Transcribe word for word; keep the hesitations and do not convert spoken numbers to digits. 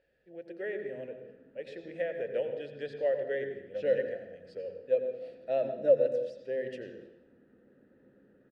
With the gravy on it, make sure we have that. Don't just discard the gravy. You know, sure. That kind of thing. So. Yep. Um, no, that's very true.